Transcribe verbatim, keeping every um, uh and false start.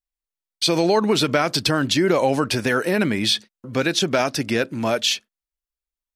So the Lord was about to turn Judah over to their enemies, but it's about to get much